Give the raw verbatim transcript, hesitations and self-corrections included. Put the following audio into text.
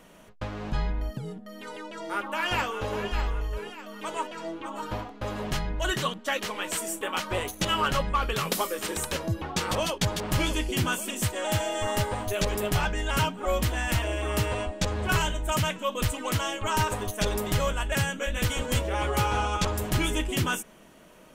Atala o. Mama, mama. Only don't check for my system, I beg. Now I know Babylon for my system. Oh, music in my system. Then with the Babylon problem. Trying to tell my club to one night rise. They telling me all of them when they give me Jara. Music in my system.